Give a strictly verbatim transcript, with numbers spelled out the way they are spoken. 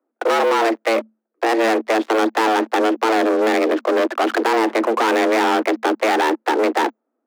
normaalisti presidentti, jos sanoisi tällä, että on paljon merkitys kuin nyt, koska tällä hetkellä kukaan ei vielä oikeastaan tiedä, että mitä